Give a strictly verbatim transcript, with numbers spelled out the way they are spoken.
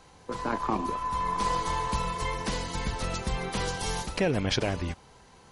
Kellemes rádió.